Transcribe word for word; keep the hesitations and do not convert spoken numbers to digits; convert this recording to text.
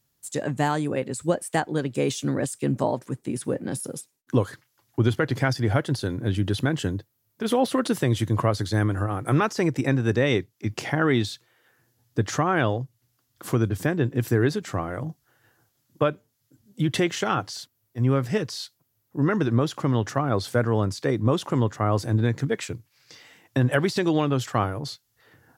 to evaluate is what's that litigation risk involved with these witnesses? Look, with respect to Cassidy Hutchinson, as you just mentioned, there's all sorts of things you can cross-examine her on. I'm not saying at the end of the day it, it carries the trial for the defendant if there is a trial, but you take shots and you have hits. Remember that most criminal trials, federal and state, most criminal trials end in a conviction. And in every single one of those trials,